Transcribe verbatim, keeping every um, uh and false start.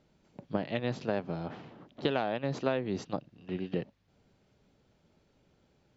My N S life ah okay lah N S life is not really that